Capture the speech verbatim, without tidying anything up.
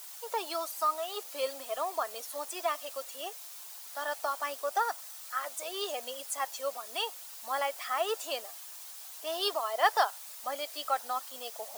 नि त यो सँगै फिल्म हेरौँ भन्ने सोचिराखेको थिएँ, तर तपाईँको त आजै हेर्ने इच्छा थियो भन्ने मलाई थाहै थिएन। त्यही भएर त मैले टिकट नकिनेको हो।